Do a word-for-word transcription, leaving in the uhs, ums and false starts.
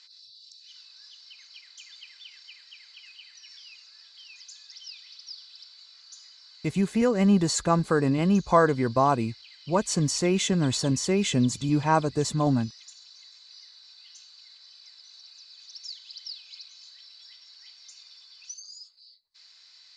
If you feel any discomfort in any part of your body, what sensation or sensations do you have at this moment?